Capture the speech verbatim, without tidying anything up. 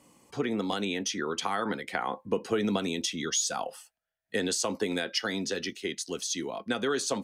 putting the money into your retirement account, but putting the money into yourself, and is something that trains, educates, lifts you up. Now, there is some